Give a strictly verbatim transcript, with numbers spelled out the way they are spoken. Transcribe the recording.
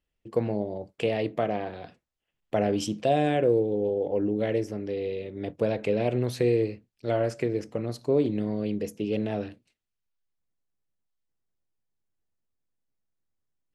como qué hay para, para visitar o, o lugares donde me pueda quedar. No sé, la verdad es que desconozco y no investigué nada.